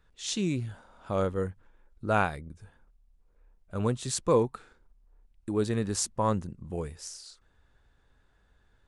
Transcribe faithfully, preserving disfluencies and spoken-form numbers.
She, however, lagged, and when she spoke, it was in a despondent voice.